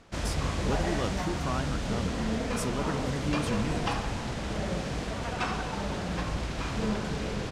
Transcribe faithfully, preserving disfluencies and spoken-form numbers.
Whether you love true crime or comedy, celebrity interviews or news,